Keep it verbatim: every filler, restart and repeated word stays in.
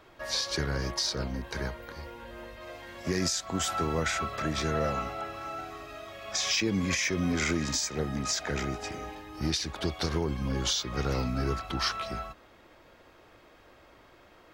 стирает сальной тряпкой. Я искусство ваше презирал. С чем еще мне жизнь сравнить, скажите, если кто-то роль мою сыграл на вертушке?